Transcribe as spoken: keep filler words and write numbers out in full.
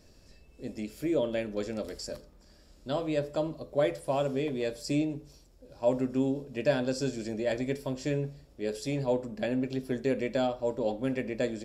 in the free online version of Excel. Now we have come quite far away. We have seen how to do data analysis using the aggregate function. We have seen how to dynamically filter data, how to augment the data using